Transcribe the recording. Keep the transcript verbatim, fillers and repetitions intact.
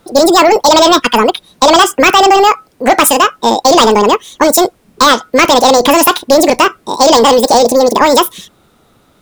Birinci diyaloğun elemelerine hak kazandık. Elemeler Mart ayında oynanıyor. Grup maçları da e, Eylül ayında oynanıyor. Onun için eğer Mart ayındaki elemeyi kazanırsak birinci grupta e, Eylül ayında önümüzdeki Eylül iki bin yirmi ikide oynayacağız.